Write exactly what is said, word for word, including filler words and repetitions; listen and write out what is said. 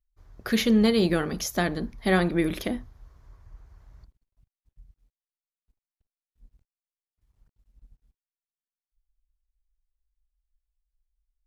Kışın nereyi görmek isterdin? Herhangi bir ülke.